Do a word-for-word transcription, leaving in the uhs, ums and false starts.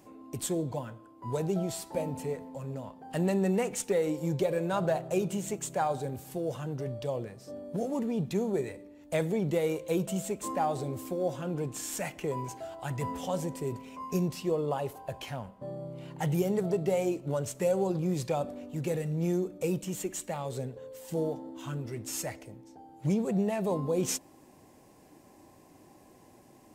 it's all gone, whether you spent it or not. And then the next day you get another eighty-six thousand four hundred dollars. What would we do with it? Every day, eighty-six thousand four hundred seconds are deposited into your life account. At the end of the day, once they're all used up, you get a new eighty-six thousand four hundred seconds. We would never waste